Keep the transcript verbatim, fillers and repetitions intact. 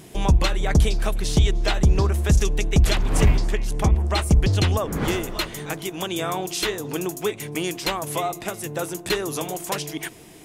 On my body, I can't cuff cause she a thotty. Know the feds still think they got me taking pictures. Paparazzi, bitch, I'm low, yeah. I get money, I don't chill. When the wick, me and Drum, five pounds, a dozen pills. I'm on Front Street.